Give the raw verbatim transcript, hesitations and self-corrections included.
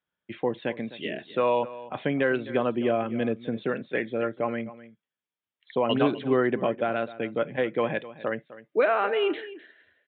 Four seconds, yeah. So I think there's gonna be uh, minutes in certain stages that are coming. So I'm not worried about that aspect. But hey, go ahead. Sorry. Well, I mean,